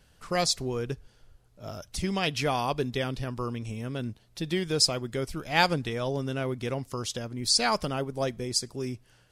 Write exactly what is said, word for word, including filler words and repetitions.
Crestwood uh, to my job in downtown Birmingham. And to do this, I would go through Avondale, and then I would get on First Avenue South, and I would like basically